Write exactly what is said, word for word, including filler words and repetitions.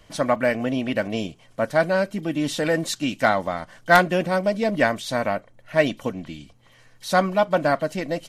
สำหรับแรงมื้อนี้มีดังนี้ประธานาธิบดีเซเลนสกี้กล่าวว่าการเดินทางมาเยี่ยมยามสหรัฐให้ผลดีสำหรับบรรดาประเทศใน